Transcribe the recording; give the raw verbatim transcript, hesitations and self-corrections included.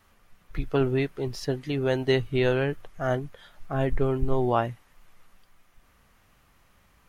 People weep instantly when they hear it, and I don't know why.